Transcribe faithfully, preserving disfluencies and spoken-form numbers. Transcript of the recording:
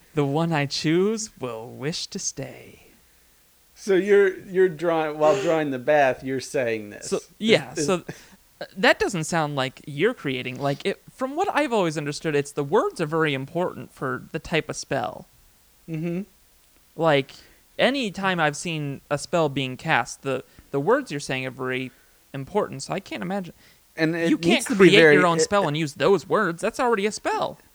The one I choose will wish to stay. So you're you're drawing while drawing the bath. You're saying this. So, yeah. Is, so that doesn't sound like you're creating. Like it, from what I've always understood, it's the words are very important for the type of spell. Mm-hmm. Like any time I've seen a spell being cast, the the words you're saying are very important. So I can't imagine. And it you can't create very, your own spell it, and use those words. That's already a spell.